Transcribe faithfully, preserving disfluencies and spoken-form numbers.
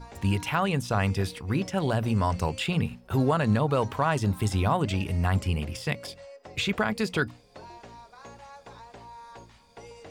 The Italian scientist Rita Levi-Montalcini, who won a Nobel Prize in Physiology in nineteen eighty-six. She practiced her